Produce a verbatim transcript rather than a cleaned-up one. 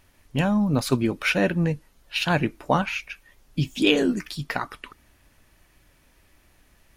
Miał na sobie obszerny, szary płaszcz i wielki kaptur.